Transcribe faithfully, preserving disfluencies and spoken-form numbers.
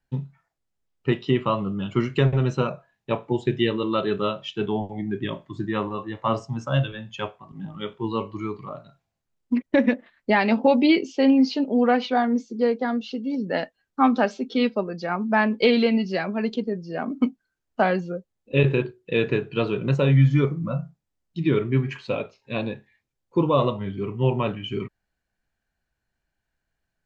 Pek keyif almadım yani. Çocukken de mesela yapboz hediye alırlar ya da işte doğum gününde bir yapboz hediye alırlar yaparsın vesaire, ben hiç yapmadım yani. O yapbozlar duruyordur hala. Yani hobi senin için uğraş vermesi gereken bir şey değil de tam tersi keyif alacağım. Ben eğleneceğim, hareket edeceğim tarzı. Evet evet, evet evet, biraz öyle. Mesela yüzüyorum ben. Gidiyorum bir buçuk saat. Yani kurbağalama yüzüyorum. Normal yüzüyorum.